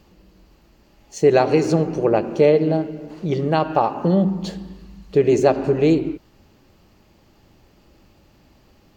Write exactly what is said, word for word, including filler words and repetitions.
C'est la raison pour laquelle il n'a pas honte de les appeler